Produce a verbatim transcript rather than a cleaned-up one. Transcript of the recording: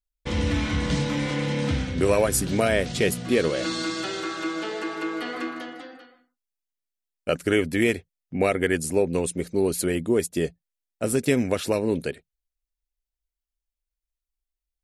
Глава седьмая, часть первая. Открыв дверь, Маргарет злобно усмехнулась своей гости, а затем вошла внутрь.